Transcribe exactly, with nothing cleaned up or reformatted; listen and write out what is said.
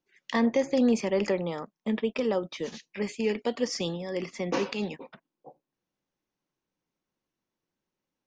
Antes de iniciar el torneo, Enrique Lau Chun recibió el patrocinio del Centro Iqueño.